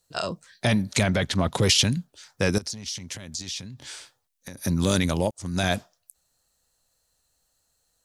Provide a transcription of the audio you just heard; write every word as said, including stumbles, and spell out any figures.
So, and going back to my question, that, that's an interesting transition and learning a lot from that.